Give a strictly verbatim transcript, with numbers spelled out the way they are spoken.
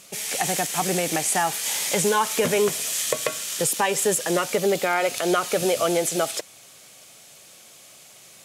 I think I've probably made myself, is not giving the spices and not giving the garlic and not giving the onions enough time.